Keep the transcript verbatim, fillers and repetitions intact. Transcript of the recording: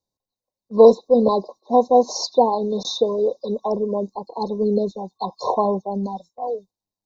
Fodd bynnag, profodd straen y swydd yn ormod ac arweinyddodd at chwalfa nerfol.